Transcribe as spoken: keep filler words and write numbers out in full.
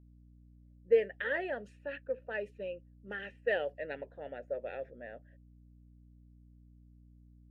then I am sacrificing myself, and I'm going to call myself an alpha male.